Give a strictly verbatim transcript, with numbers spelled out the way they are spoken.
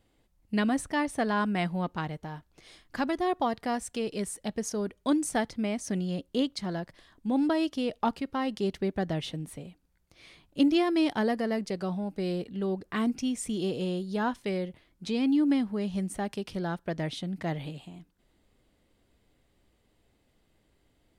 नमस्कार, सलाम, मैं हूं अपारिता। खबरदार पॉडकास्ट के इस एपिसोड उनसठ में सुनिए एक झलक मुंबई के ऑक्यूपाई गेटवे प्रदर्शन से। इंडिया में अलग अलग जगहों पे लोग एंटी सी ए ए या फिर जे एन यू में हुए हिंसा के खिलाफ प्रदर्शन कर रहे हैं।